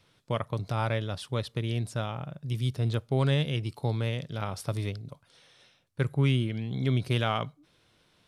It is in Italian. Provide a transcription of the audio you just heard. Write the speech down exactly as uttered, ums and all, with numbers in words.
può raccontare la sua esperienza di vita in Giappone e di come la sta vivendo. Per cui io, Michela,